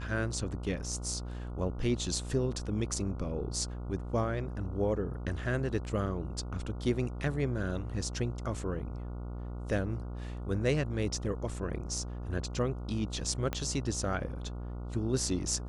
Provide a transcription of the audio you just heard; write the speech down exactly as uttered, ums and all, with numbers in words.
hands of the guests, while pages filled the mixing bowls with wine and water and handed it round after giving every man his drink offering. Then, when they had made their offerings and had drunk each as much as he desired, Ulysses